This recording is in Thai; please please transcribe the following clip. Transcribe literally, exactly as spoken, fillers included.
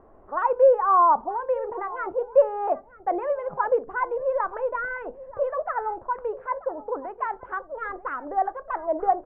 ไล่บีออกเพราะว่าบีเป็นพนักงานที่ดีแต่นี่มันเป็นความผิดพลาดที่พี่รับไม่ได้พี่ต้องการลงโทษบีขั้นสูงสุดด้วยการพักงานสามเดือนแล้วก็ตัดเงินเดือน